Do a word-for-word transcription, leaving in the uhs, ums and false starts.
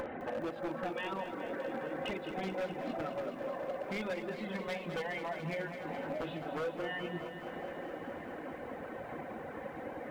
This will come out, catch your feet up and stuff. Anyway, this is your main bearing right here. This is the red bearing.